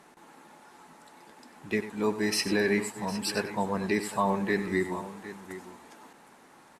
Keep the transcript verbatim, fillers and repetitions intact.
Diplobacillary forms are commonly found in vivo.